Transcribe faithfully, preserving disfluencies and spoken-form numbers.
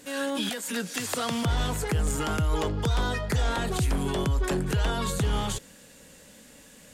Если ты сама сказала пока, чего тогда ждешь?